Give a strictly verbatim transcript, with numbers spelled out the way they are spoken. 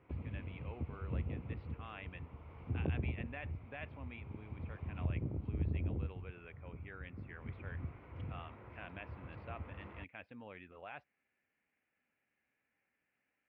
going to be over like at this time. And I mean, and that's that's when we we, we start kind of like losing a little bit of the coherence here. We start um, kind of messing this up, and, and kind of similar to the last